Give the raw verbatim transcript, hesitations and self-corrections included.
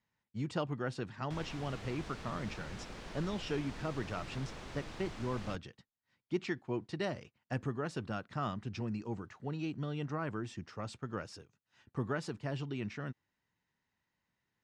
You tell Progressive how much you want to pay for car insurance, and they'll show you coverage options that fit your budget. Get your quote today at Progressive dot com to join the over twenty-eight million drivers who trust Progressive. Progressive Casualty Insurance.